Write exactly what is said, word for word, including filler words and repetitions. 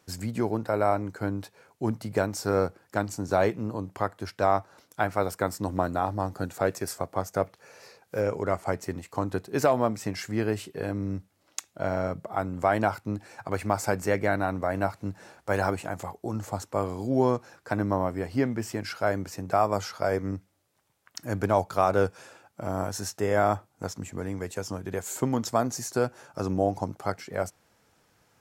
das Video runterladen könnt und die ganze, ganzen Seiten und praktisch da einfach das Ganze nochmal nachmachen könnt, falls ihr es verpasst habt äh, oder falls ihr nicht konntet. Ist auch mal ein bisschen schwierig ähm, äh, an Weihnachten, aber ich mache es halt sehr gerne an Weihnachten, weil da habe ich einfach unfassbare Ruhe, kann immer mal wieder hier ein bisschen schreiben, ein bisschen da was schreiben. Äh, bin auch gerade, äh, es ist der, lasst mich überlegen, welcher ist heute, der fünfundzwanzigste Also morgen kommt praktisch erst